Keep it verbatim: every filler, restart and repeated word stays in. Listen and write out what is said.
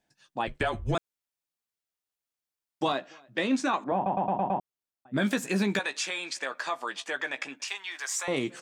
Like that one. But Bane's not wrong. Memphis isn't going to change their coverage. They're going to continue to say